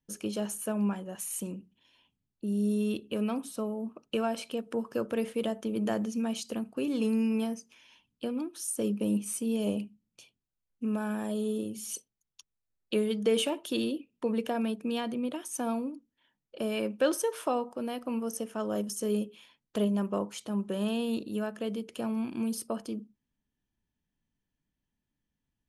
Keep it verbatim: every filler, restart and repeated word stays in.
que já são mais assim. E eu não sou. Eu acho que é porque eu prefiro atividades mais tranquilinhas. Eu não sei bem se é, mas eu deixo aqui publicamente minha admiração, é, pelo seu foco, né? Como você falou, aí você treina boxe também, e eu acredito que é um, um esporte